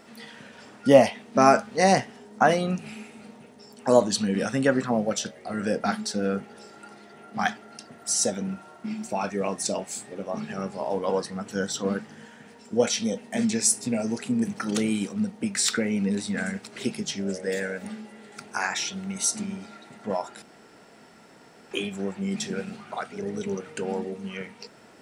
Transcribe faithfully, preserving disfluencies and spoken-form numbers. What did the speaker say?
yeah, but yeah, I mean, I love this movie. I think every time I watch it, I revert back to my seven, five-year-old self, whatever, however old I was when I first saw it, watching it and just, you know, looking with glee on the big screen as, you know, Pikachu was there and Ash and Misty, Brock, evil of Mewtwo and like the little adorable Mew.